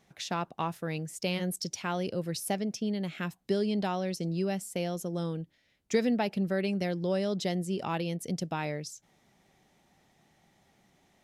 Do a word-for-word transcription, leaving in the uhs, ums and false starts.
Shop offering stands to tally over seventeen point five billion dollars in U S sales alone, driven by converting their loyal Gen Z audience into buyers.